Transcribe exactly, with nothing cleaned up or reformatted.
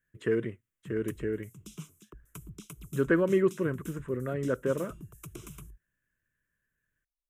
Chévere, chévere, chévere. Yo tengo amigos, por ejemplo, que se fueron a Inglaterra